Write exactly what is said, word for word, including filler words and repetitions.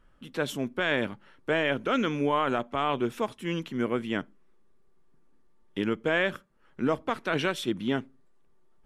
dit à son père, « Père, donne-moi la part de fortune qui me revient. » Et le père leur partagea ses biens.